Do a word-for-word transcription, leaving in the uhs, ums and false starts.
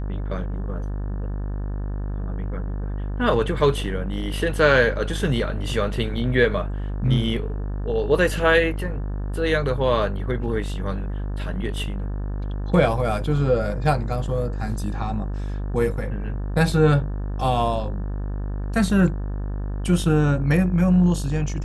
明白明白，啊，明白明白。那我就好奇了，你现在呃，就是你啊，你喜欢听音乐嘛？嗯，你我我在猜，这样这样的话，你会不会喜欢弹乐器呢？会啊会啊，就是像你刚刚说的弹吉他嘛，我也会，嗯但是呃，但是就是没没有那么多时间去。